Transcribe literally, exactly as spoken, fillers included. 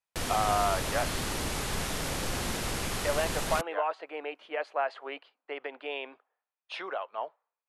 Uh, yes. Atlanta finally yeah. lost a game A T S last week. They've been game. Shootout, no?